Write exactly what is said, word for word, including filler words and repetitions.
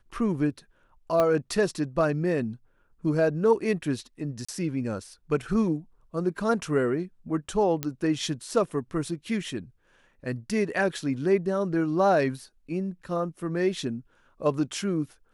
prove it are attested by men who had no interest in deceiving us, but who, on the contrary, were told that they should suffer persecution, and did actually lay down their lives in confirmation of the truth